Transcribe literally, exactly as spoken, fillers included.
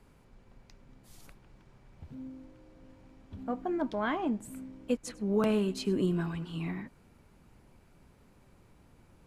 Open the blinds. It's way too emo in here.